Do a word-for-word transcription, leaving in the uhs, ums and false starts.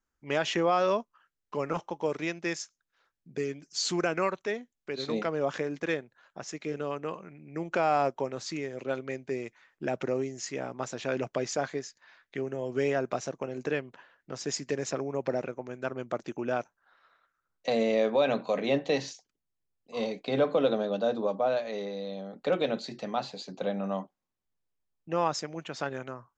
me ha llevado, conozco Corrientes de sur a norte, pero nunca Sí. me bajé del tren, así que no, no, nunca conocí realmente la provincia, más allá de los paisajes que uno ve al pasar con el tren. No sé si tenés alguno para recomendarme en particular. Eh, bueno, Corrientes, eh, qué loco lo que me contaba de tu papá. Eh, creo que no existe más ese tren, ¿o no? No, hace muchos años no.